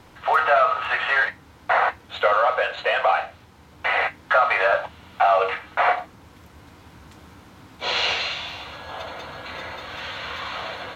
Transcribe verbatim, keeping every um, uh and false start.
four thousand six here. Starter up and stand by. Copy that. Out.